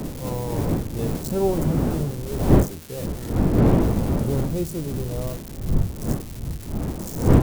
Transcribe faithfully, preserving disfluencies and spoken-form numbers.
어, 이제 새로운 상품을 봤을 때, 이런 페이스북이나